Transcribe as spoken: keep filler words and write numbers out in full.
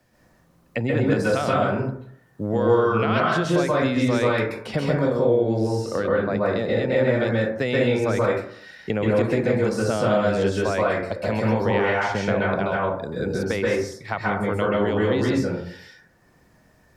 and even, and even the, the sun were not just, just like these like, like chemicals or, or like, like inanimate things, like, like you know, you we know, can think of the sun as just like a chemical, chemical reaction out, out, out in space, space happening, happening for no, no real reason. reason.